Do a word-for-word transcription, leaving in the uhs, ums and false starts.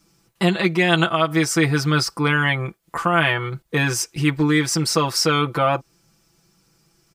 And again, obviously his most glaring crime is he believes himself so god